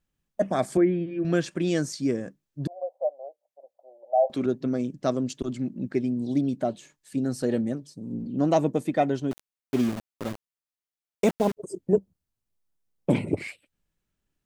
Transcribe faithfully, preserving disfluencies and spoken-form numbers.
Epá, foi uma experiência de uma só noite, porque na altura também estávamos todos um bocadinho limitados financeiramente, não dava para ficar as noites que queriam. Pronto. Epá, mas